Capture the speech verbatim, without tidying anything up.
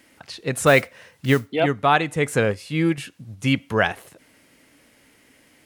It's like your yep. your body takes a huge deep breath.